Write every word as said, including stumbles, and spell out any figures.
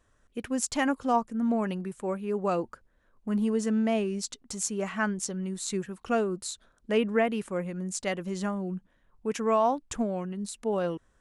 It was ten o'clock in the morning before he awoke, when he was amazed to see a handsome new suit of clothes laid ready for him instead of his own, which were all torn and spoiled.